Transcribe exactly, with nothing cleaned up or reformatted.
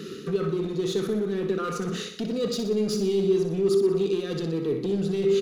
अभी आप देख लीजिए शेफील्ड यूनाइटेड आर्सेनल कितनी अच्छी विनिंग्स ली है ये वीओ स्पोर्ट की एआई जनरेटेड टीम्स ने,